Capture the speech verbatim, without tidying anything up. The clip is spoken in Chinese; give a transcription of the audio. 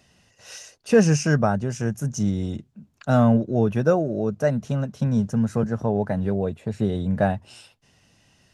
确实是吧，就是自己，嗯，我觉得我在你听了听你这么说之后，我感觉我确实也应该。